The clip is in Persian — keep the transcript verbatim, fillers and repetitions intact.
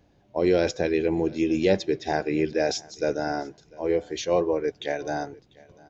آیا از طریق مدیریت به تغییر دست زدند؟ آیا فشار وارد کردند؟